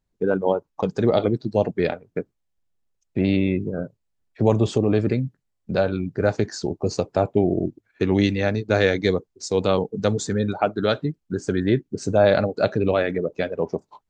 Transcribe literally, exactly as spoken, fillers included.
كده، اللي هو كان تقريبا اغلبيته ضرب يعني كده. في في برضه سولو ليفلينج، ده الجرافيكس والقصه بتاعته حلوين يعني، ده هيعجبك. بس هو ده ده موسمين لحد دلوقتي لسه بيزيد، بس ده انا متاكد اللي هو هيعجبك يعني لو شفته.